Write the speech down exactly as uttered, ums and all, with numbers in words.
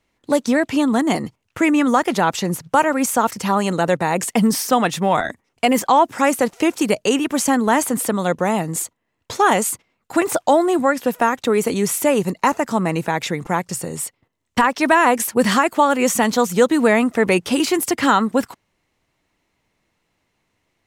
like European linen, premium luggage options, buttery soft Italian leather bags, and so much more. And is all priced at fifty to eighty percent less than similar brands. Plus, Quince only works with factories that use safe and ethical manufacturing practices. Pack your bags with high-quality essentials you'll be wearing for vacations to come with